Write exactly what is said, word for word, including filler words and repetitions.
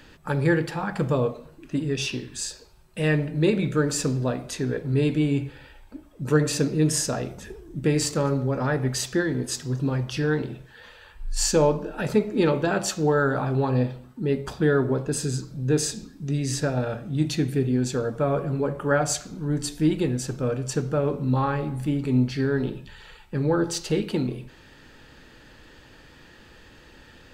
I'm here to talk about the issues and maybe bring some light to it, maybe bring some insight based on what I've experienced with my journey. So I think, you know, that's where I want to make clear what this is, this, these uh, YouTube videos are about and what Grassroots Vegan is about. It's about my vegan journey and where it's taken me.